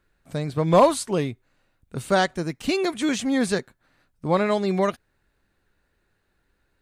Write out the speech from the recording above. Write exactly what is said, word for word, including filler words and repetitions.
things, but mostly the fact that the king of Jewish music, the one and only Mordechai